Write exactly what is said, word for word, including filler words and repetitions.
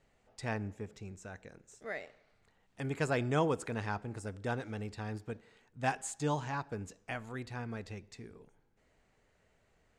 ten, fifteen seconds. Right. And because I know what's going to happen because I've done it many times, but that still happens every time I take two.